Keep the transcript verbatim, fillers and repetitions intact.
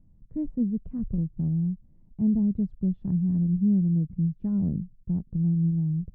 Chris is a capital fellow, and I just wish I had him here to make things jolly, thought the lonely lad.